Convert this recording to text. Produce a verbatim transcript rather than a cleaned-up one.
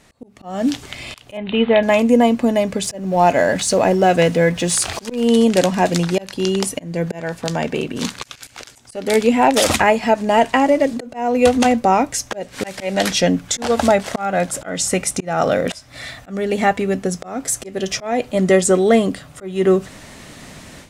coupon. And these are ninety-nine point nine percent water, so I love it. They're just green, they don't have any yuckies, and they're better for my baby. So there you have it. I have not added the value of my box, but like I mentioned, two of my products are sixty dollars. I'm really happy with this box. Give it a try, and there's a link for you to